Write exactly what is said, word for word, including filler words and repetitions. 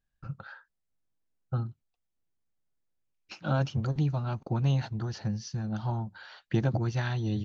嗯。呃，挺多地方啊，国内很多城市，然后别的国家也